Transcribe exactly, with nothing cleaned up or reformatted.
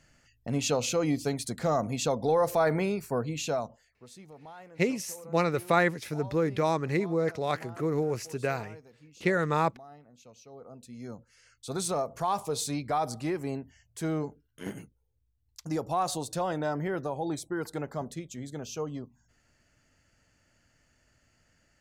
and he shall show you things to come. He shall glorify me, for he shall receive of mine. He's one of the favourites for the Blue Diamond. He worked like a good horse today. Cheer him up. And shall show it unto you. So this is a prophecy God's giving to the apostles, telling them, here, the Holy Spirit's going to come teach you. He's going to show you